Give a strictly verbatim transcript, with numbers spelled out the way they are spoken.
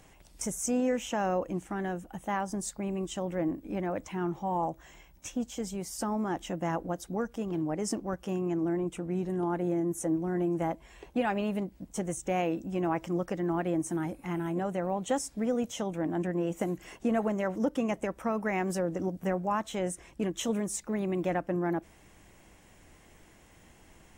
To see your show in front of a thousand screaming children, you know, at Town Hall, teaches you so much about what's working and what isn't working, and learning to read an audience, and learning that, you know, I mean, even to this day, you know, I can look at an audience and I and I know they're all just really children underneath, and, you know, when they're looking at their programs or the, their watches, you know, children scream and get up and run up.